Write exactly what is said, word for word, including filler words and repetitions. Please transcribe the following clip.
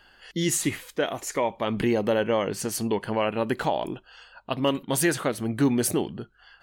i syfte att skapa en bredare rörelse som då kan vara radikal. Att man, man ser sig själv som en gummisnodd.